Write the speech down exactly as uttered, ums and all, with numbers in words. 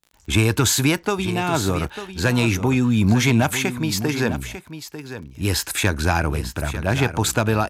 Že je to světový je názor, to světový za nějž bojují muži na všech místech země. Jest však zároveň pravda, že postavila